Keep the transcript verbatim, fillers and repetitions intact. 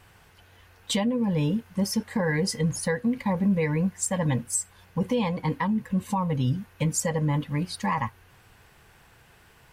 Generally, this occurs in certain carbon-bearing sediments within an unconformity in sedimentary strata.